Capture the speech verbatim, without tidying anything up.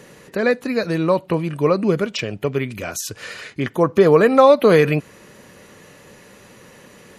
elettrica dell'otto virgola due per cento per il gas. Il colpevole è noto e